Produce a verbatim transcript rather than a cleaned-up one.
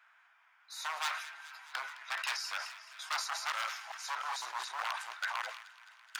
cent vingt-huit rue du Lacasseur, soixante-neuf, zéro zéro zéro un.